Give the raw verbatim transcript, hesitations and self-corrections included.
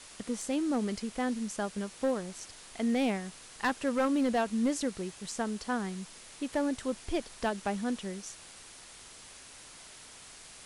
At the same moment he found himself in a forest, and there, after roaming about miserably for some time, he fell into a pit dug by hunters.